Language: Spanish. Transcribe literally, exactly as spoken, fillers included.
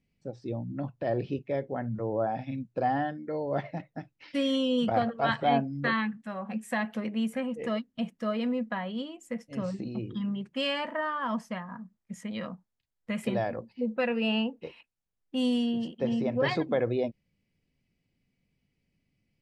sensación nostálgica cuando vas entrando, Sí, vas cuando va, pasando. exacto, exacto. Y dices, eh, estoy, estoy en mi país, eh, estoy sí, en mi tierra, o sea, qué sé yo, te sientes claro, súper bien. eh, Y, te y sientes bueno, súper bien.